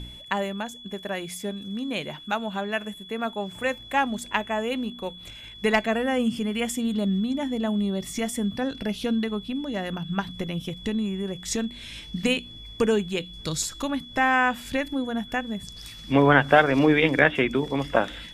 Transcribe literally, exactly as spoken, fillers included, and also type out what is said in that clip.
además de tradición minera. Vamos a hablar de este tema con Fred Camus, académico de la carrera de Ingeniería Civil en Minas de la Universidad Central Región de Coquimbo y además máster en Gestión y Dirección de Proyectos. ¿Cómo está, Fred? Muy buenas tardes. Muy buenas tardes, muy bien, gracias. ¿Y tú cómo estás?